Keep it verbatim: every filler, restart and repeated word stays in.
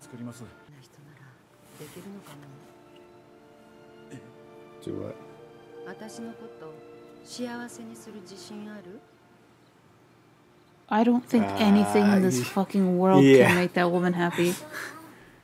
作ります。な人ならできるのかも。Do what? 私のこと幸せにする自信ある? I don't think anything in this fucking world yeah. can make that woman happy.